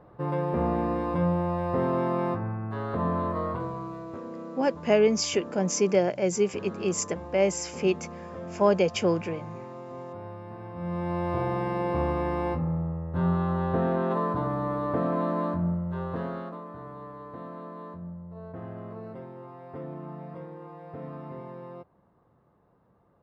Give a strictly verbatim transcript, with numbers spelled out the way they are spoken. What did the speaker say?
What parents should consider as if it is the best fit for their children.